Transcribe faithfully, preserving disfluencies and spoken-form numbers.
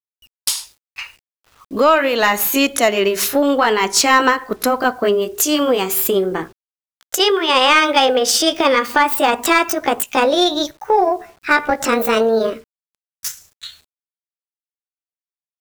Goli la sita lilifungwa na Chama kutoka kwenye timu ya Simba. Timu ya Yanga imeshika nafasi ya tatu katika ligi kuu hapo Tanzania.